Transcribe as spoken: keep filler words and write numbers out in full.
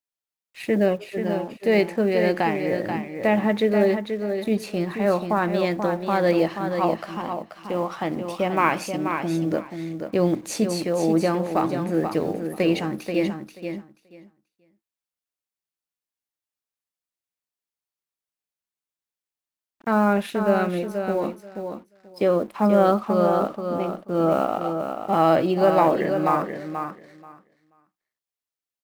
是的，是的，对，特别的感人。但是它这个剧情还有画面都画的也很好看，就很天马行空的，用气球将房子就飞上天。啊，是的，没错，就他们和那个呃一个老人嘛。